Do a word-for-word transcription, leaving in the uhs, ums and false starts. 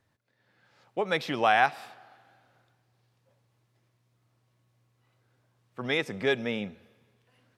What makes you laugh? For me, it's a good meme.